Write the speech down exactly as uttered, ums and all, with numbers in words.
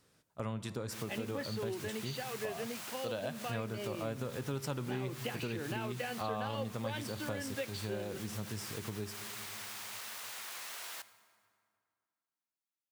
A rovnou ti to exportuje do em pé čtyři. To jde? Jo, jde to. A je to, je to docela dobrý, je to rychlý a hlavně tam mají víc ef pé es, takže víc na ty jakoby